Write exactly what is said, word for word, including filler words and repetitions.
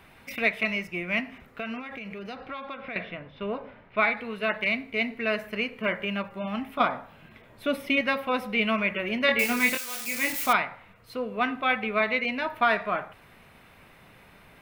fraction is given, convert into the proper fraction. So five twos are ten, ten plus three, thirteen upon five. So see the first denominator. In the denominator was given five. So one part divided in a five part.